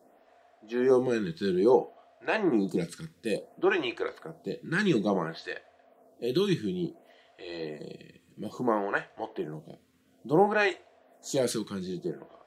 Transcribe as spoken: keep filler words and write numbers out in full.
じゅうよんまんえんのツールを何にいくら使って、どれにいくら使って、何を我慢して、えどういうふうに、えーまあ、不満をね、持っているのか、どのぐらい幸せを感じているのか、